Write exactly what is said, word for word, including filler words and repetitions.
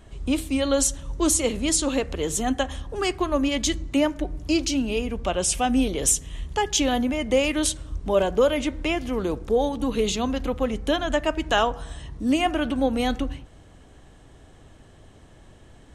e filas, o serviço representa uma economia de tempo e dinheiro para as famílias. Tatiane Medeiros, moradora de Pedro Leopoldo, região metropolitana da capital, lembra do momento